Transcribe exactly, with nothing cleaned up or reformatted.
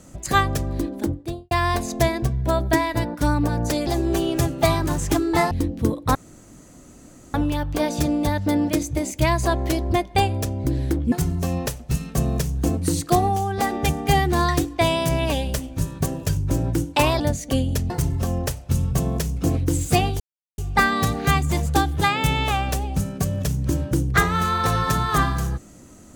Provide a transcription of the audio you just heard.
Træt, fordi jeg er spændt på, hvad der kommer til, at mine venner skal med på. Om jeg bliver genert, men hvis det sker, så pyt med det. Skolen begynder i dag. Alle sker.